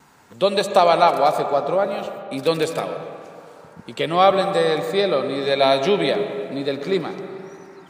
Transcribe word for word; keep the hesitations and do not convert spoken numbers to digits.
¿Dónde estaba el agua hace cuatro años y dónde está ahora? Y que no hablen del cielo, ni de la lluvia, ni del clima.